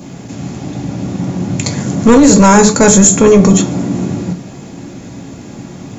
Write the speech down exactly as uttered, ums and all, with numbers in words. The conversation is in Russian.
ну не знаю скажи что нибудь